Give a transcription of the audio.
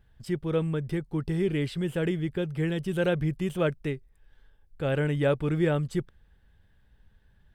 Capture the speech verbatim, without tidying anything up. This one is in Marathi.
कांचीपुरममध्ये कुठेही रेशमी साडी विकत घेण्याची जरा भीतीच वाटते, कारण यापूर्वी आमची